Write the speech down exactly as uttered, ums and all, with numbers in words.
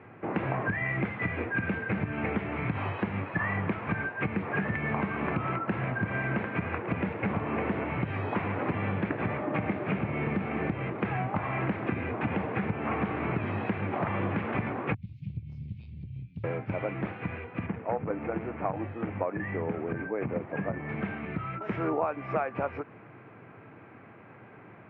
裁判长，我本身是桃园市保龄球委员会的总干事。示范赛它是